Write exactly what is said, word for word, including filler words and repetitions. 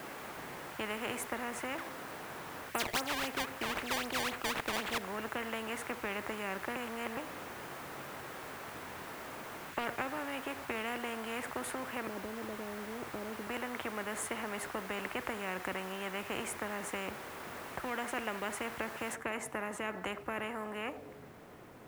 ये देखें इस तरह से। और अब हम एक एक पीस लेंगे और इसको इस तरह से गोल कर लेंगे, इसके पेड़े तैयार करेंगे। और अब हम एक एक पेड़ा लेंगे, इसको सूखे मैदे में लगाएंगे और एक बेलन की मदद से हम इसको बेल के तैयार करेंगे। ये देखें इस तरह से। थोड़ा सा लंबा शेप रखें इसका, इस तरह से आप देख पा रहे होंगे।